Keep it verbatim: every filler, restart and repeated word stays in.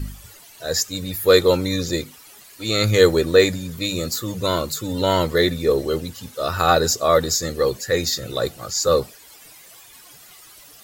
That's Stevie Fuego Music. We in here with Lady V and Too Gone Too Long Radio, where we keep the hottest artists in rotation, like myself.